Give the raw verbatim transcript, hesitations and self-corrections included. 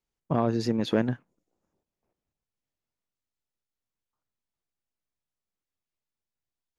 A veces sí me suena.